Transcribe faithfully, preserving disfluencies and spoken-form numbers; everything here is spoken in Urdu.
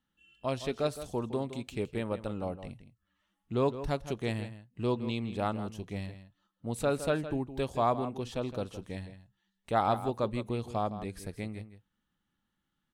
اور شکست خوردوں کی کھیپیں وطن لوٹیں۔ لوگ تھک چکے ہیں، لوگ نیم جان ہو چکے ہیں، مسلسل ٹوٹتے خواب ان کو شل کر چکے ہیں۔ کیا اب وہ کبھی کوئی خواب دیکھ سکیں گے؟